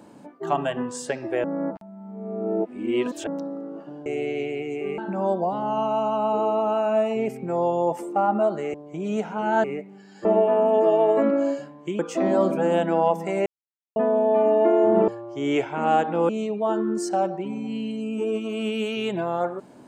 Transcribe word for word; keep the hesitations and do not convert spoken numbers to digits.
Come and sing ver. No wife, no family, he had own. He had children of his own. He had no. He once had been a